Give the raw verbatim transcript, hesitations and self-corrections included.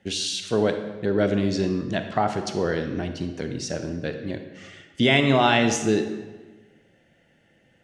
just for what their revenues and net profits were in nineteen thirty-seven. But you know, if you annualize the